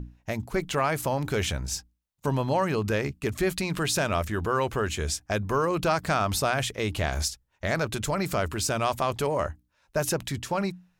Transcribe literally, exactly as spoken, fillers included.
and quick-dry foam cushions. For Memorial Day, get fifteen percent off your Burrow purchase at burrow.com slash ACAST and up to twenty-five percent off outdoor. That's up to twenty